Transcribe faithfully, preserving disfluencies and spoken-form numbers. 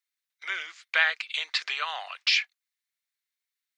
Move back into the arch.